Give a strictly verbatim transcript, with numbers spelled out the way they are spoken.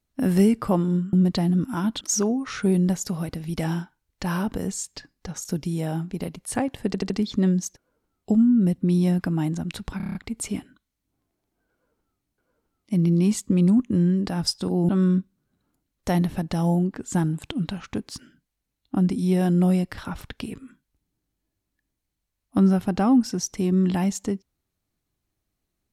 Willkommen mit deinem Atem. So schön, dass du heute wieder da bist, dass du dir wieder die Zeit für dich nimmst, um mit mir gemeinsam zu praktizieren. In den nächsten Minuten darfst du deine Verdauung sanft unterstützen und ihr neue Kraft geben. Unser Verdauungssystem leistet